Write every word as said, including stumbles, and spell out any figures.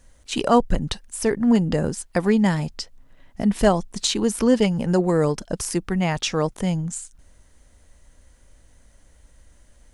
She opened certain windows every night and felt that she was living in the world of supernatural things.